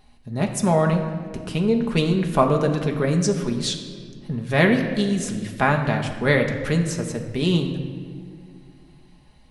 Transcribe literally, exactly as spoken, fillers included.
The next morning, the king and queen followed the little grains of wheat and very easily found out where the princess had been.